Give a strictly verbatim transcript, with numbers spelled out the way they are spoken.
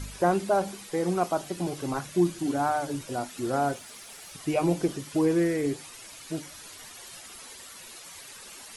canta ser una parte como que más cultural de la ciudad. Digamos que tú puedes